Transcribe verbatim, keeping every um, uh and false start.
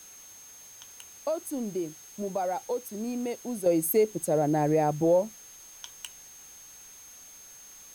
Otu nde mụbara otu n'ime ụzọ ise pụtara narị abụọ.